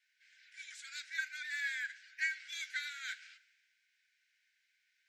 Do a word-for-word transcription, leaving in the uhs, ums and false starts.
Puso la pierna bien. En Boca.